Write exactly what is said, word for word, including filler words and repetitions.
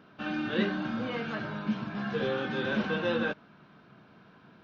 Ready? Yeah.